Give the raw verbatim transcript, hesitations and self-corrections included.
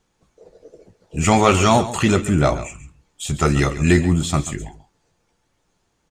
Jean Valjean prit la plus large, c'est-à-dire l'égout de ceinture.